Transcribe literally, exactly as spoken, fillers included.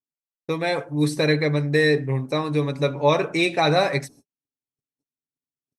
तो मैं उस तरह के बंदे ढूंढता हूँ जो मतलब, और एक आधा